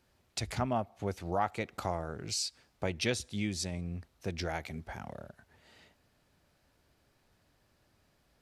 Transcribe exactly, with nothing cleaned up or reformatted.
to come up with rocket cars by just using the dragon power.